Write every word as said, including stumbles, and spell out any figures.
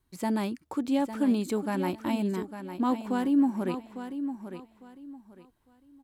जानाय खुदियाफोरनि जौगानाय आयेना मावख'आरि महरै